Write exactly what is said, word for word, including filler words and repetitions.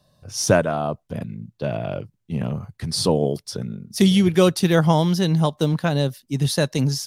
set up and, uh, you know, consult. And so you would go to their homes and help them kind of either set things